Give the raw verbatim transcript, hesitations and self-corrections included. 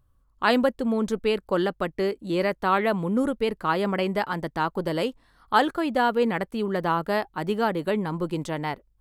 ஐம்பத்து மூன்று பேர் கொல்லப்பட்டு ஏறத்தாழ முந்நூறு பேர் காயமடைந்த அந்தத் தாக்குதலை அல்-கொய்தாவே நடத்தியுள்ளதாக அதிகாரிகள் நம்புகின்றனர்.